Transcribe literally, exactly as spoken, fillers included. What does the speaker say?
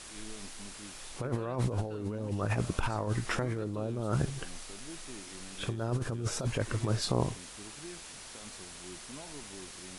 Whenever of the Holy Realm I have the power to treasure in my mind, shall now become the subject of my song.